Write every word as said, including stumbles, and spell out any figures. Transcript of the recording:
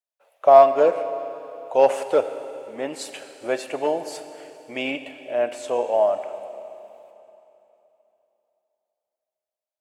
kangar, kofta, minced vegetables, meat, and so on.